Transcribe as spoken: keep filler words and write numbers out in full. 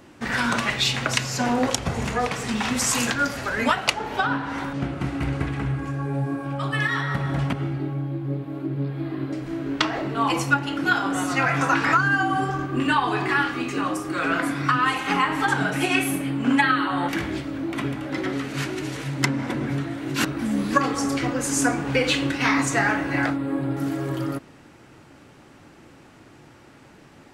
God, she was so gross. Did you see her flirting? What the fuck? Open up! What? No. It's fucking closed. No, no, no, no, no. No, it can't be closed, girls. I have to piss now. Gross. It's probably some bitch passed out in there.